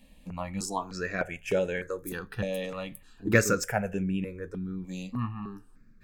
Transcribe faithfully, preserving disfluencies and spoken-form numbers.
And, like, as long as they have each other, they'll be okay. Like, I guess that's kind of the meaning of the movie. Mm-hmm.